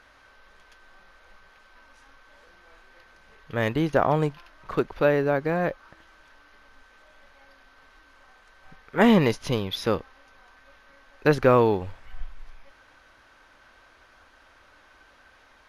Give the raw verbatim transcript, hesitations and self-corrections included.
Man, these the only quick plays I got. Man, this team sucks. Let's go.